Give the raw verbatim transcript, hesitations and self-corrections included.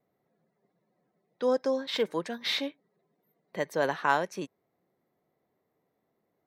多多是服装师，他做了好几